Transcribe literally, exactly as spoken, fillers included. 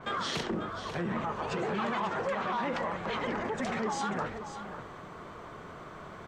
哎呀，这哎呀，哎呀，真开心啊！